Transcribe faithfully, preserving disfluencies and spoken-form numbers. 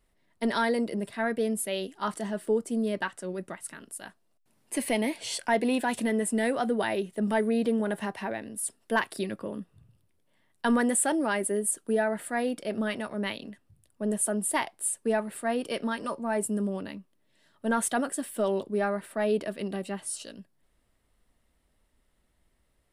an island in the Caribbean Sea after her fourteen-year battle with breast cancer. To finish, I believe I can end this no other way than by reading one of her poems, Black Unicorn. And when the sun rises, we are afraid it might not remain. When the sun sets, we are afraid it might not rise in the morning. When our stomachs are full, we are afraid of indigestion.